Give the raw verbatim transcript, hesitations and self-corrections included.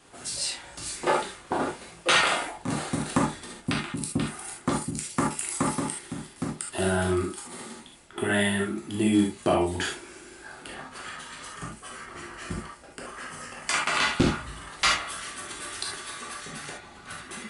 Um, Graham New Bold.